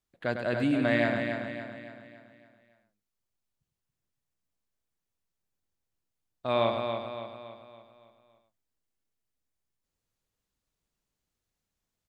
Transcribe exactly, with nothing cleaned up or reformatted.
كانت قديمة يعني. اه